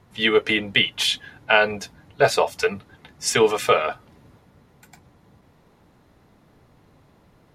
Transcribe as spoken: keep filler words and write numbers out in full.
European beech, and, less often, silver fir.